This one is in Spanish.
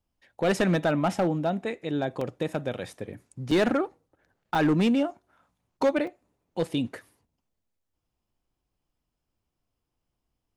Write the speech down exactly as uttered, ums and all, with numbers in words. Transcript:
¿Cuál es el metal más abundante en la corteza terrestre? ¿Hierro, aluminio, cobre o zinc?